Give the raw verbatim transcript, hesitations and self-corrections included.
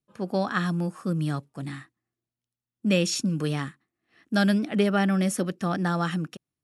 보고 아무 흠이 없구나. 내 신부야, 너는 레바논에서부터 나와 함께